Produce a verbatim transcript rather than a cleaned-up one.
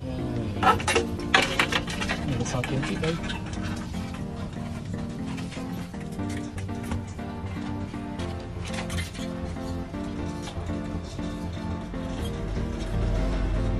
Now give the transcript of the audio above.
Ada satu inci guys.